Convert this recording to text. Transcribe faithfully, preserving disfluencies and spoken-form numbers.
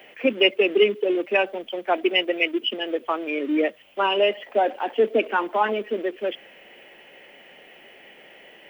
cât de febrin se lucrează într-un cabinet de medicină de familie, mai ales că aceste campanii se desfășoară